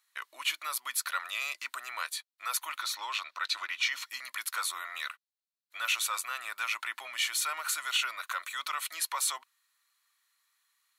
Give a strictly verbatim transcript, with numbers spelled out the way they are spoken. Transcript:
Учит нас быть скромнее и понимать, насколько сложен, противоречив и непредсказуем мир. Наше сознание даже при помощи самых совершенных компьютеров не способно...